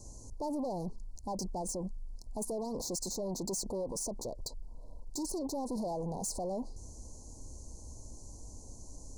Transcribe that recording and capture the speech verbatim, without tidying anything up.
By the way, added Basil, as though anxious to change a disagreeable subject, do you think Jarvey Hale a nice fellow?